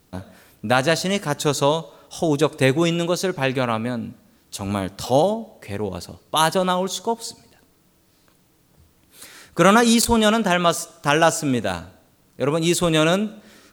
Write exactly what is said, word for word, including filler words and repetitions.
나 자신이 갇혀서 허우적대고 있는 것을 발견하면 정말 더 괴로워서 빠져나올 수가 없습니다. 그러나 이 소녀는 닮았, 달랐습니다. 여러분, 이 소녀는